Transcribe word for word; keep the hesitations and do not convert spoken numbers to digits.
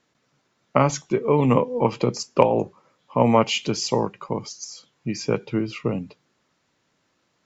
“Ask the owner of that stall how much the sort costs,” he said to his friend.